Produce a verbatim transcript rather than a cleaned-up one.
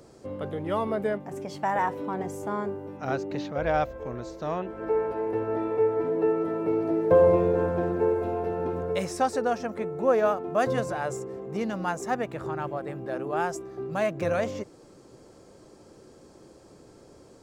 به دنیا آمده. از کشور افغانستان. از کشور افغانستان. احساس داشتم که گویا بجز از دین و مذهبی که خانواده‌ام در او است، ما یک گرایش